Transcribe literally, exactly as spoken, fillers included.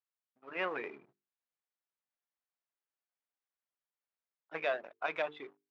Really? I got it. I got you.